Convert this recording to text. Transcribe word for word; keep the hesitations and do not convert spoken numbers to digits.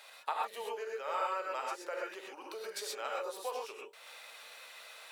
আপনি যে ওদের গান নাচের তালিকে গুরুত্ব দিচ্ছেন না তা স্পষ্ট।